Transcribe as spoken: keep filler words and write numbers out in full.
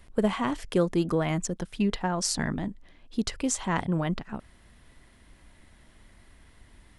With a half-guilty glance at the futile sermon, he took his hat and went out.